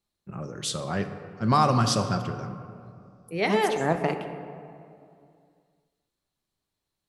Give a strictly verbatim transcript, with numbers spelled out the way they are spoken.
and others. So I, I model myself after them. Yes. That's terrific.